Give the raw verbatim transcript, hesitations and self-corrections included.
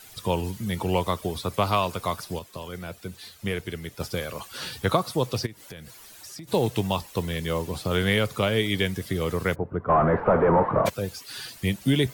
olisiko ollut niin kuin lokakuussa, että vähän alta kaksi vuotta oli näiden mielipidemittaisten ero. Ja kaksi vuotta sitten sitoutumattomien joukossa, eli ne, jotka ei identifioidu republikaaneiksi tai demokraateiksi, niin yli